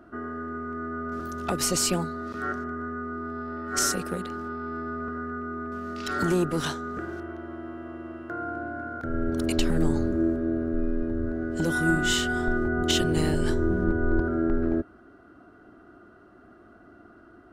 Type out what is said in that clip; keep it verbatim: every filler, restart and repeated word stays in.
Obsession. Sacred. Libre. Eternal. Le Rouge. Chanel.